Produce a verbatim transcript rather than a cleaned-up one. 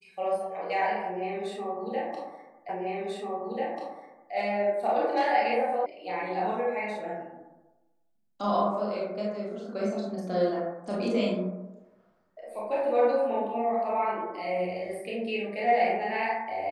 خلاص هتعودي عقلك ان هي مش موجوده، ان هي مش موجوده. آه، فقلت بقى الاجازه فرصة يعني امر بحاجه شبه دي. اه اه ف- بجد فرصة كويسة عشان نستغلها. طب ايه تاني؟ فكرت برضو في موضوع طبعا السكين كير وكده، لان انا